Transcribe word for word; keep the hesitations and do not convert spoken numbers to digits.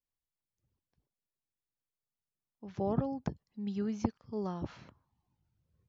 ворлд мьюзик лав